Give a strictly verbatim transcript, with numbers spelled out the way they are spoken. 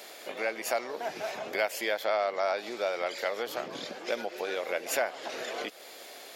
realizarlo. Gracias a la ayuda de la alcaldesa lo hemos podido realizar.